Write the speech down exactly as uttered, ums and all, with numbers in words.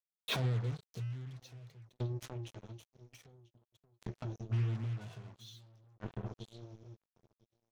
However, the newly titled game franchise then chose not to occupy the new Omega House.